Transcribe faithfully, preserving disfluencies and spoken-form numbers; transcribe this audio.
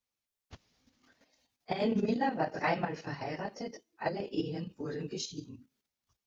Ann Miller war dreimal verheiratet, alle Ehen wurden geschieden.